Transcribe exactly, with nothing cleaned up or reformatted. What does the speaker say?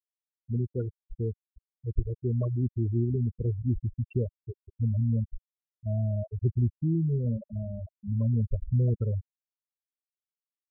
Мне кажется, что это такое могучее заявление про здесь и сейчас, то есть на момент а, заключения, а, на момент осмотра